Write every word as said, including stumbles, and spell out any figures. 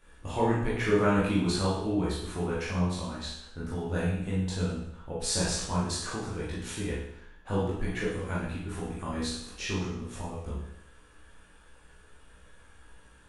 A horrid picture of anarchy was held always before their child's eyes, until they, in turn, obsessed by this cultivated fear, held the picture of anarchy before the eyes of the children that followed them.